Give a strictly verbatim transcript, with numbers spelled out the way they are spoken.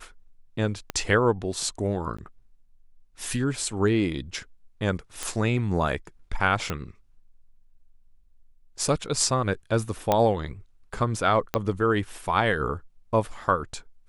and terrible scorn, fierce rage and flame-like passion. Such a sonnet as the following comes out of the very fire of heart